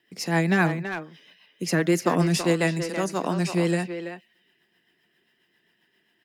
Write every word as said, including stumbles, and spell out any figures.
Ik zei, nou, ik, zei, nou, ik zou dit ik wel zou anders dit willen en ik zou dat wel anders willen. willen.